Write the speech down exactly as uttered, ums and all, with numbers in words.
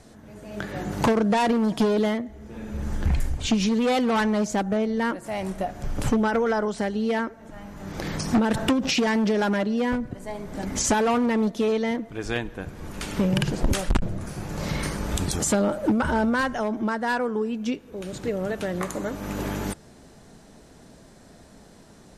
Cordari Michele. Ciciriello Anna Isabella. Presente. Fumarola Rosalia. Presente. Martucci Angela Maria. Presente. Salonna Michele. Presente. Sal- Ma- Mad- Madaro Luigi. Oh, lo scrivono le penne com'è?